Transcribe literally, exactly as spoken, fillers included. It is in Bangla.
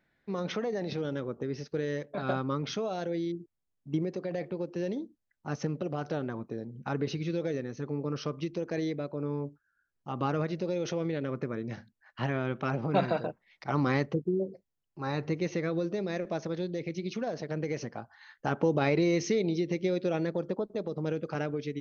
মাংসটাই জানি শুধু রান্না করতে, বিশেষ করে আহ মাংস আর ওই ডিমের তরকারিটা একটু করতে জানি। আর সিম্পল ভাতটা রান্না করতে জানি, আর বেশি কিছু তরকারি জানি না। সেরকম কোনো সবজির তরকারি বা কোনো আহ, বারো ভাজি তরকারি ওসব আমি রান্না করতে পারি না। আর আর পারবো না হয়তো। কারণ মায়ের থেকে মায়ের থেকে শেখা বলতে মায়ের পাশাপাশি দেখেছি কিছুটা, সেখান থেকে শেখা। তারপর বাইরে এসে নিজে থেকে হয়তো রান্না করতে করতে প্রথমবার হয়তো খারাপ হয়েছে,